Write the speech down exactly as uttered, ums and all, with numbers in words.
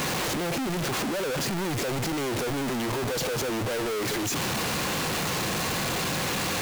lakini vitu wale wasivyo itabidi itabidi yuko basi sasa yubaye expensive